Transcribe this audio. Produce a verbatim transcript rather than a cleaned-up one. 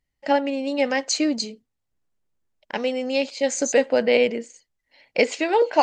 Aquela menininha, Matilde. A menininha que tinha superpoderes. Esse filme é um